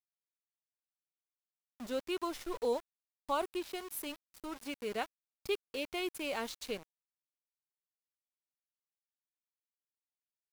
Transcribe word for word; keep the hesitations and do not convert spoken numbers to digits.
জ্যোতি বসু ও হরকিষেণ সিং সুরজিতেরা ঠিক এটাই চেয়ে আসছেন।